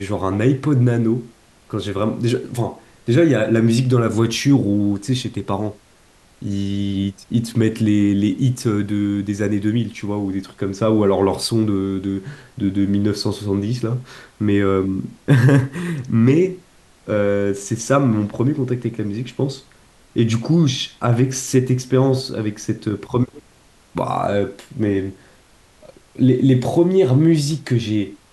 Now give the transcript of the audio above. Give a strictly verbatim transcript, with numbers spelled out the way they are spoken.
genre un iPod Nano. Quand j'ai vraiment. Déjà, enfin, déjà, il y a la musique dans la voiture ou, tu sais, chez tes parents. Ils, ils te mettent les, les hits de, des années deux mille, tu vois, ou des trucs comme ça, ou alors leur son de, de, de, de mille neuf cent soixante-dix, là. Mais, euh, mais euh, c'est ça mon premier contact avec la musique, je pense. Et du coup, je- avec cette expérience, avec cette première. Bah, euh, mais les, les premières musiques que j'ai